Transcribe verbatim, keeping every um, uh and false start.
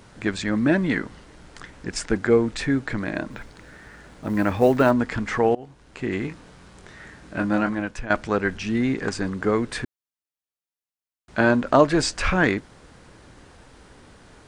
gives you a menu. It's the go to command. I'm going to hold down the control key, and then I'm going to tap letter G as in go to, and I'll just type